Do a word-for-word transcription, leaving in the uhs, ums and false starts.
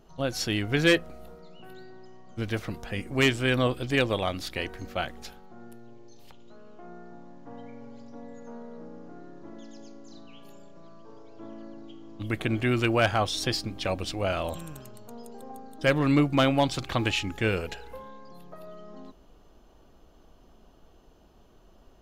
Let's see, visit the different page with the, the other landscape, in fact. We can do the warehouse assistant job as well. So everyone remove my unwanted condition. Good.